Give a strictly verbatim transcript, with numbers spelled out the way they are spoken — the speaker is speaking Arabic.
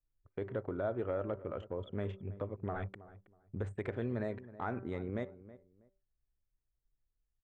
الفكرة كلها بيغير لك في الأشخاص، ماشي متفق معاك. بس كفيلم ناجح عن يعني ما